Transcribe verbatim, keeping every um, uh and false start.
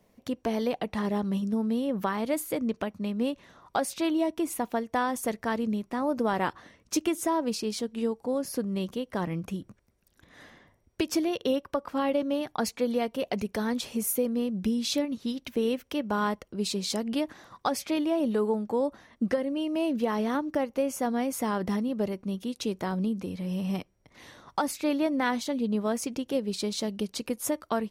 के पहले अठारह महीनों में वायरस से निपटने में ऑस्ट्रेलिया की सफलता सरकारी नेताओं द्वारा चिकित्सा विशेषज्ञों को सुनने के कारण थी। पिछले एक पखवाड़े में ऑस्ट्रेलिया के अधिकांश हिस्से में भीषण हीट वेव के बाद विशेषज्ञ ऑस्ट्रेलियाई लोगों को गर्मी में व्यायाम करते समय सावधानी बरतने की चेतावनी दे रहे हैं। ऑस्ट्रेलियन नेशनल यूनिवर्सिटी के विशेषज्ञ चिकित्सक और